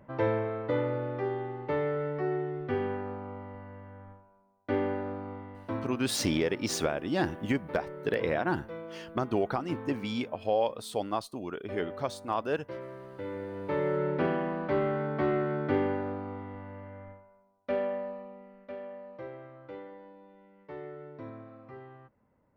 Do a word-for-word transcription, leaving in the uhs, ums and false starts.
Producera i Sverige, ju bättre är det. Men då kan inte vi ha sådana stora höga kostnader.